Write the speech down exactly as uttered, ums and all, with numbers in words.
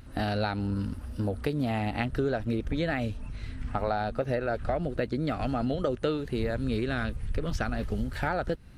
à, làm một cái nhà an cư lạc nghiệp dưới này, hoặc là có thể là có một tài chính nhỏ mà muốn đầu tư, thì em nghĩ là cái bất động sản này cũng khá là thích.